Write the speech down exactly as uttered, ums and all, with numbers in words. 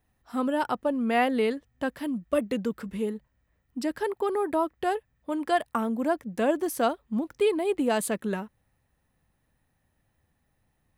हमरा अपन माय लेल तखन बड्ड दुख भेल जखन कोनो डाक्टर हुनकर आँगुरक दर्दसँ मुक्ति नहि दिया सकलाह।